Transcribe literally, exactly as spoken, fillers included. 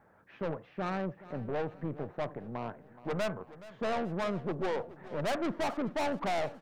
So it shines and blows people's fucking minds. Remember, sales runs the world. And every fucking phone call